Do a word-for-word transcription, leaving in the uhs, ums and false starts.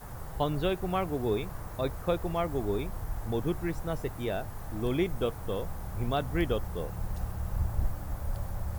Sanjay Kumar Gogoi, Akshay Kumar Gogoi, Madhutrishna Chetia, Lalit Dutta, Himadri Dutta